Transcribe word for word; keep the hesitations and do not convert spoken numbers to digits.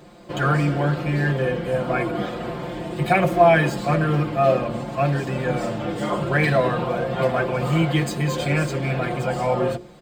dirty work here that, that like it kind of flies under um, under the uh, radar, but, but like when he gets his chance, I mean, like he's like always